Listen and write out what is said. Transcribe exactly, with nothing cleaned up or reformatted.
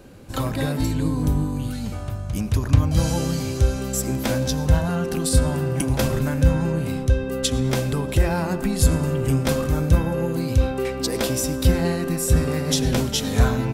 Ricorda di lui, intorno a noi si infrange un altro sogno. Intorno a noi c'è un mondo che ha bisogno. Intorno a noi c'è chi si chiede se c'è luce anche